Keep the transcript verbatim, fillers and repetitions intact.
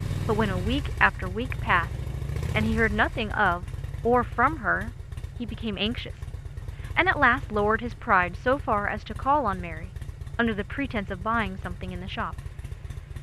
But when a week after week passed, and he heard nothing of or from her, he became anxious, and at last lowered his pride so far as to call on Mary, under the pretense of buying something in the shop.